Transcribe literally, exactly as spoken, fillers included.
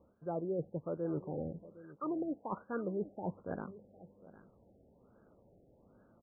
ذریعه استفاده میکنه. اما من شخصا به این شک دارم.